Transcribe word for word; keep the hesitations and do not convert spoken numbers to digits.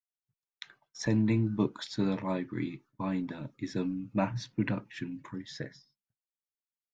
Sending books to the library binder is a mass production process.